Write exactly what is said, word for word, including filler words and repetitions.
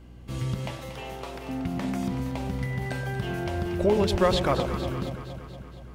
Cordless brush cutter.